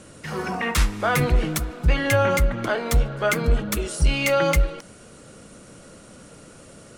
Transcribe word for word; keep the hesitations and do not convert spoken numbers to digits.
Mommy, below, I need mommy, you see you.